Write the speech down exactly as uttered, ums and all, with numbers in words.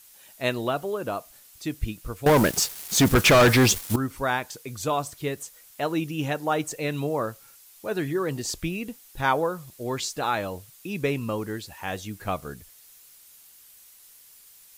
and level it up to peak performance. Superchargers, roof racks, exhaust kits, L E D headlights, and more. Whether you're into speed, power, or style, eBay Motors has you covered.